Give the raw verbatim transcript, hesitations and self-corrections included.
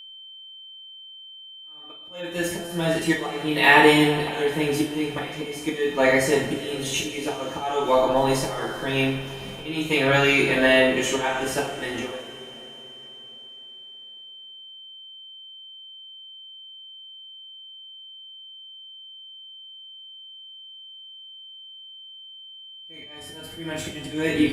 Play with this, customize it to your liking, add in other things you think might taste good. Like I said, beans, cheese, avocado, guacamole, sour cream, anything really, and then just wrap this up and enjoy. Okay guys, so that's pretty much going to do it. You